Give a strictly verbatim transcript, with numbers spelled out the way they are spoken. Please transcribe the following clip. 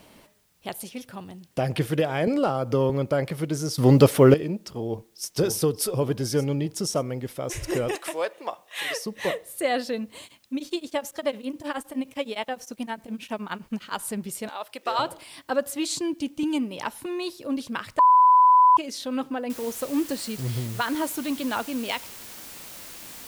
Herzlich willkommen. Danke für die Einladung und danke für dieses wundervolle Intro. Das, so so habe ich das ja noch nie zusammengefasst gehört. Gefällt mir. Super. Sehr schön. Michi, ich habe es gerade erwähnt, du hast deine Karriere auf sogenanntem charmanten Hass ein bisschen aufgebaut. Ja. Aber zwischen die Dinge nerven mich und ich mache das ist schon nochmal ein großer Unterschied. Mhm. Wann hast du denn genau gemerkt,